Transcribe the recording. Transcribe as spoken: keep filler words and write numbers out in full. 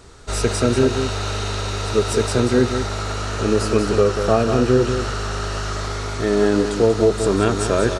six hundred, it's about six hundred, and this one's about five hundred, and twelve volts on that side.